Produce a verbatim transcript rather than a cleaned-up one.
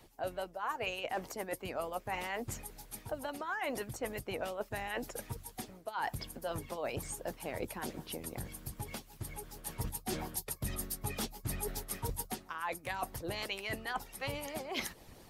of the body of Timothy Olyphant, of the mind of Timothy Olyphant, but the voice of Harry Connick Junior I got plenty of nothing.